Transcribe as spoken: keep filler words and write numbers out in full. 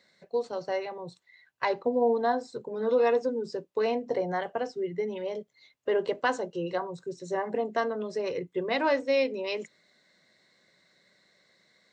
excusa, o sea, digamos, hay como unas como unos lugares donde usted puede entrenar para subir de nivel, pero ¿qué pasa? Que digamos que usted se va enfrentando, no sé, el primero es de nivel